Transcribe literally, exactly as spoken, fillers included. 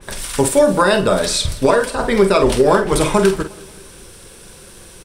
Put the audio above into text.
Before Brandeis, wiretapping without a warrant was one hundred percent